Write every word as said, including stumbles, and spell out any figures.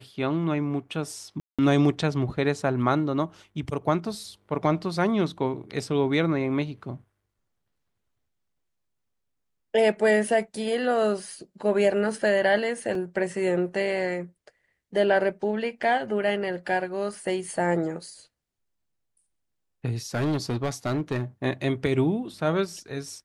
región no hay muchas, no hay muchas mujeres al mando, ¿no? ¿Y por cuántos, por cuántos años go- es el gobierno ahí en México? Eh, pues aquí los gobiernos federales, el presidente de la República dura en el cargo seis años. Seis años, es bastante. En, en Perú, ¿sabes?